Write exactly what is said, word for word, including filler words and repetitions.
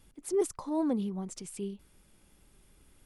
It's Miss Coleman he wants to see.